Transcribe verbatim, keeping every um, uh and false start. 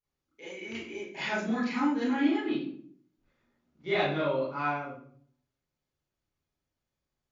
It, it has more talent than Miami. Yeah, no, uh,